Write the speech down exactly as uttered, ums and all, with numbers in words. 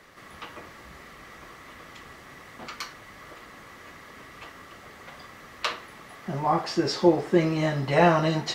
And locks this whole thing in down into